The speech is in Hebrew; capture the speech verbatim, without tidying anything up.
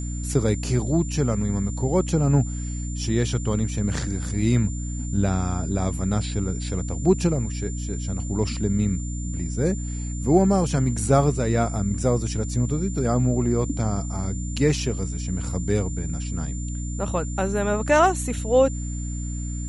חוסר ההיכרות שלנו עם המקורות שלנו, שיש הטוענים שהם הכרחיים לה, להבנה של, של התרבות שלנו, ש, ש, שאנחנו לא שלמים בלי זה. והוא אמר שהמגזר הזה היה, המגזר הזה של הציונות הדתית היה אמור להיות הגשר הזה שמחבר בין השניים. נכון. אז מבקר הספרות